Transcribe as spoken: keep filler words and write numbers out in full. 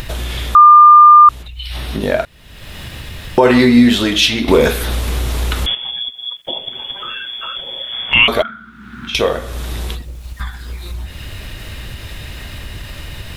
Yeah. What do you usually cheat with? Okay, sure.